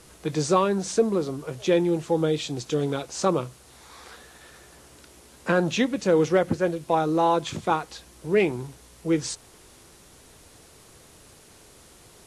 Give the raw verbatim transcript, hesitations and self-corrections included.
the design symbolism of genuine formations during that summer. And Jupiter was represented by a large fat ring with